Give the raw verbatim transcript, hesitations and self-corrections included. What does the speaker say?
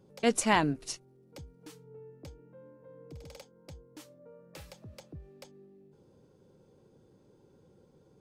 attempt,